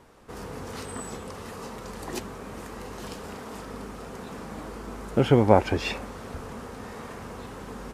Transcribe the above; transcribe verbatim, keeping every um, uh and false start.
Proszę popatrzeć.